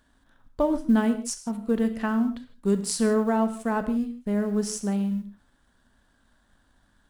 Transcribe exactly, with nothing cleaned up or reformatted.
Both knights of good account, good Sir Ralph Raby there was slain.